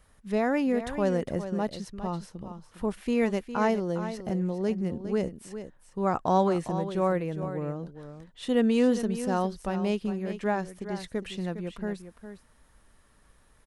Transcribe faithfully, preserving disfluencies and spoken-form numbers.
Vary your Vary toilet your as toilet much as, as much possible, as possible, for fear for that fear idlers that and malignant, and malignant wits, wits, who are always the majority, majority in, the world, in the world, should amuse should themselves, amuse themselves by making by your dress the description, description of your person.